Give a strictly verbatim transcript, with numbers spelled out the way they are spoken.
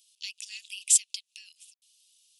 I gladly accepted both.